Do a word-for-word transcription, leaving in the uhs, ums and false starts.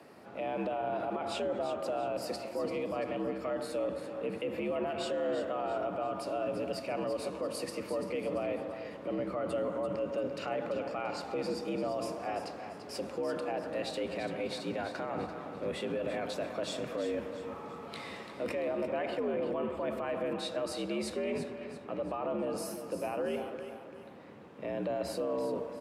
And uh, I'm not sure about uh, sixty-four gigabyte memory cards, so if, if you are not sure uh, about uh, if this camera will support sixty-four gigabyte memory cards or, or the, the type or the class, please just email us at support at s j cam h d dot com, and we should be able to answer that question for you. Okay, on the back here we have a one point five inch L C D screen. On the bottom is the battery. And uh, so